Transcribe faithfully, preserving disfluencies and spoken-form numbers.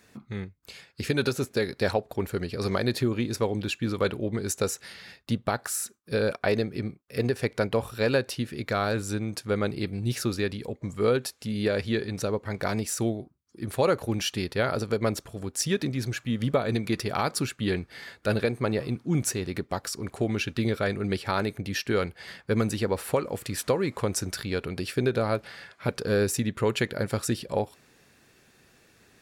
Hm. Ich finde, das ist der, der Hauptgrund für mich. Also meine Theorie ist, warum das Spiel so weit oben ist, dass die Bugs äh, einem im Endeffekt dann doch relativ egal sind, wenn man eben nicht so sehr die Open World, die ja hier in Cyberpunk gar nicht so im Vordergrund steht, ja, also wenn man es provoziert in diesem Spiel, wie bei einem G T A zu spielen, dann rennt man ja in unzählige Bugs und komische Dinge rein und Mechaniken, die stören. Wenn man sich aber voll auf die Story konzentriert, und ich finde, da hat, hat äh, C D Projekt einfach sich auch